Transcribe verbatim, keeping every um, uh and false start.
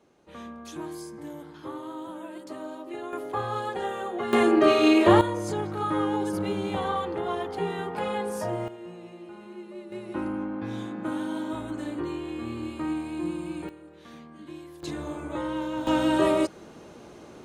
Trust the heart of your Father when the answer goes beyond what you can see. Bow the knee, lift your eyes.